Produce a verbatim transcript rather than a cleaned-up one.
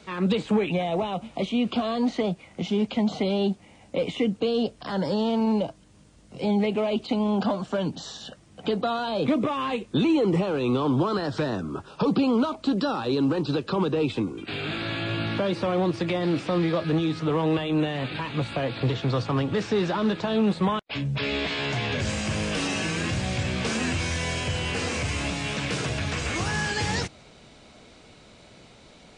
And this week? Yeah, well, as you can see, as you can see, it should be an in invigorating conference. Goodbye. Goodbye. Lee and Herring on one F M, hoping not to die in rented accommodation. Very sorry once again, some of you got the news for the wrong name there, atmospheric conditions or something. This is Undertones, my...